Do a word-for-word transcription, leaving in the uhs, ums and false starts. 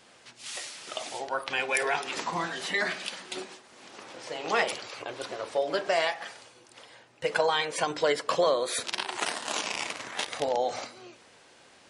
I'll work my way around these corners here the same way. I'm just going to fold it back, pick a line someplace close, pull